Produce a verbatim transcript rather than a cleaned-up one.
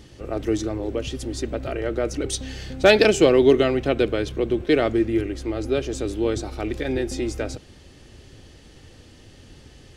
რა დროის განმავლობაშიც მისი ბატარეა გაძლებს. საინტერესოა როგორ განვითარდება ეს პროდუქტი, რა ბედიელის მას და შესაძლოა ეს ახალი ტენდენციის დასაწყისი.